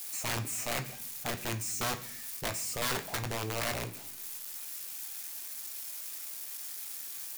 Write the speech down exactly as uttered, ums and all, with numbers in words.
From front, I can see the soul of the world.